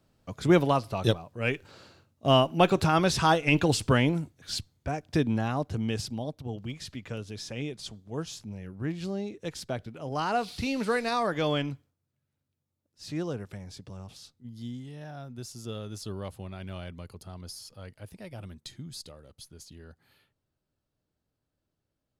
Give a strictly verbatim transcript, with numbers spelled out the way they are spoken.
because we have a lot to talk yep. about, right? Uh, Michael Thomas, high ankle sprain, expected now to miss multiple weeks because they say it's worse than they originally expected. A lot of teams right now are going, see you later, fantasy playoffs. Yeah, this is a this is a rough one. I know I had Michael Thomas. I, I think I got him in two startups this year.